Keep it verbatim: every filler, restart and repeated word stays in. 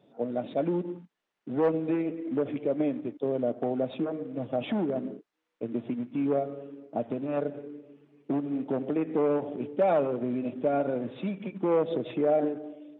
con la salud, donde lógicamente toda la población nos ayudan, en definitiva, a tener un completo estado de bienestar psíquico, social